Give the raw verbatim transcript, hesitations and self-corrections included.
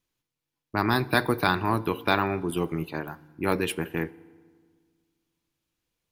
و من تک و تنها دخترمو بزرگ می کردم. یادش بخیر.